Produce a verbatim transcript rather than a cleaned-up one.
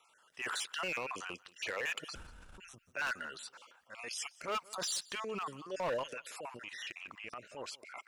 The external of the chariot with banners, and a superb festoon of laurel that formerly shaded me on horseback.